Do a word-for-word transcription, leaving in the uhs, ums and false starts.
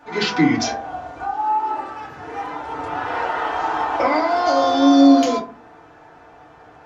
gespielt.